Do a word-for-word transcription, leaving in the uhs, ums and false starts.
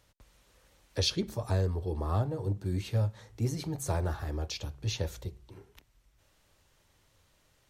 Er schrieb vor allem Romane und Bücher, die sich mit seiner Heimatstadt beschäftigten.